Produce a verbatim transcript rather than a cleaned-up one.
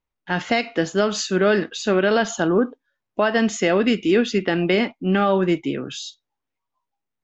Efectes del soroll sobre la salut poden ser auditius i també no auditius.